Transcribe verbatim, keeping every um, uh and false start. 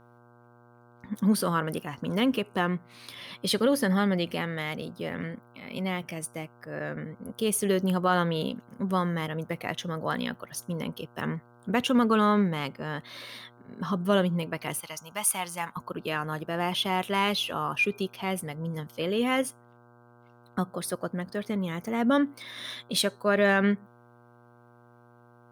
huszonharmadikát mindenképpen, és akkor huszonharmadikán már így öm, én elkezdek öm, készülődni, ha valami van már, amit be kell csomagolni, akkor azt mindenképpen becsomagolom, meg ö, ha valamit még be kell szerezni, beszerzem, akkor ugye a nagy bevásárlás a sütikhez, meg mindenféléhez, akkor szokott megtörténni általában, és akkor öm,